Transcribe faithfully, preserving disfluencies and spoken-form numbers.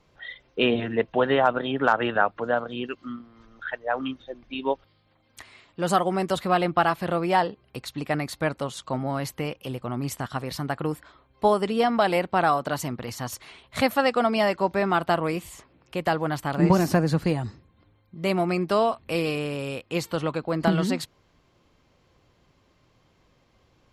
eh, le puede abrir la veda, puede abrir, mmm, generar un incentivo. Los argumentos que valen para Ferrovial, explican expertos como este, el economista Javier Santa Cruz, podrían valer para otras empresas. Jefa de Economía de COPE, Marta Ruiz. ¿Qué tal? Buenas tardes. Buenas tardes, Sofía. De momento, eh, esto es lo que cuentan uh-huh. los expertos.